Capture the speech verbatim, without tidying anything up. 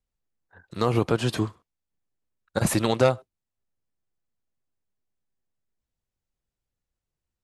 Non, je vois pas du tout. Ah, c'est une Honda.